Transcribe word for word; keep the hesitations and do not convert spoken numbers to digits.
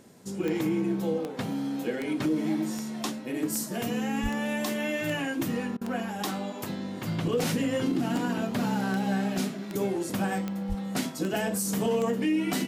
Wait anymore, there ain't no use in it standing round. But then my mind goes back to that stormy